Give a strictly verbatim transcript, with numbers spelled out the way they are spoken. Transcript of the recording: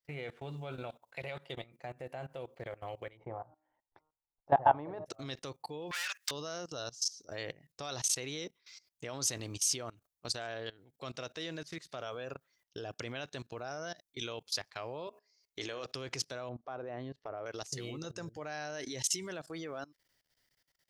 Sí, de fútbol no creo que me encante tanto, pero no, buenísima. O sea, a mí me, me tocó ver todas las, eh, toda la serie, digamos, en emisión. O sea, contraté yo Netflix para ver la primera temporada y luego pues, se acabó. Y luego tuve que esperar un par de años para ver la segunda sí, temporada y así me la fui llevando.